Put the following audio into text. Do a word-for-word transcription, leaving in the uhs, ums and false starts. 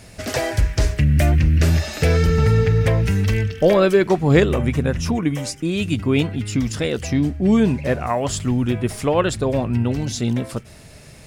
Året er ved at gå på held, og vi kan naturligvis ikke gå ind i tyve treogtyve uden at afslutte det flotteste år nogensinde for